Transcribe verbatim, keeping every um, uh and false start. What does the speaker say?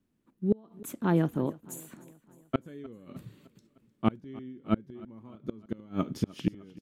What are your thoughts? I tell you what, I do, I do, my heart does go out to Stuart.